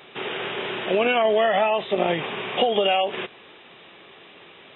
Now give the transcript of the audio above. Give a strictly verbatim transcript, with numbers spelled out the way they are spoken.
I went in our warehouse and I pulled it out.